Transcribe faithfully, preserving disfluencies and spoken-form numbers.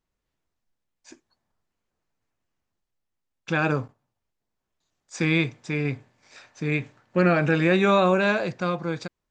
Sí, claro, sí, sí, sí. Bueno, en realidad yo ahora estaba aprovechando